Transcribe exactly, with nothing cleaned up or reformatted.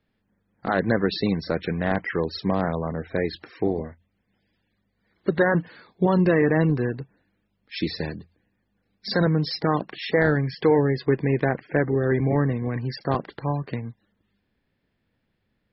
I had never seen such a natural smile on her face before. "But then, one day it ended," she said. "Cinnamon stopped sharing stories with me that February morning when he stopped talking."